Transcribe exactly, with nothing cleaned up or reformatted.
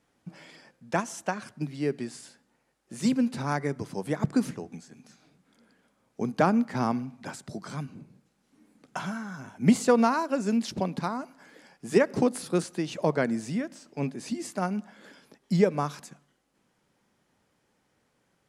Das dachten wir bis sieben Tage, bevor wir abgeflogen sind. Und dann kam das Programm. Ah, Missionare sind spontan, sehr kurzfristig organisiert und es hieß dann, ihr macht